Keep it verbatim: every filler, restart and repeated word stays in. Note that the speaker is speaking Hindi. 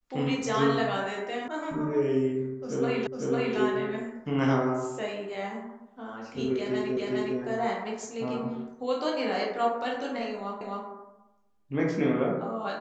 पूरी जान जो लगा देते हैं वही उसको चलो हिला, उसको चलो ठीक हिलाने में। है हाँ। सही है। हाँ चलो ठीक है, ठीक मैंने है किया, ठीक मैंने है। करा है मिक्स, लेकिन हाँ। हो तो नहीं रहा है, प्रॉपर तो नहीं हुआ। मिक्स नहीं हो रहा।